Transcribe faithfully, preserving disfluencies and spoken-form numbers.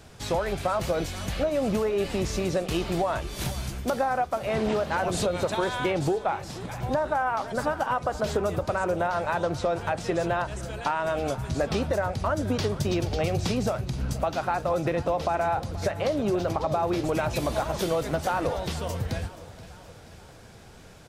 Soaring Falcons ngayong U A A P Season eighty-one. Magharap ang M U at Adamson sa first game bukas. Naka, nakakaapat na sunod na panalo na ang Adamson at sila na ang natitirang unbeaten team ngayong season. Pagkakataon din ito para sa M U na makabawi mula sa magkakasunod na talo.